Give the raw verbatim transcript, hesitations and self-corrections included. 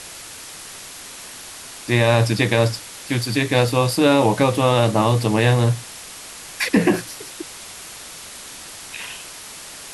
对呀、直接跟他就直接跟他说是啊，我告状了，然后怎么样呢？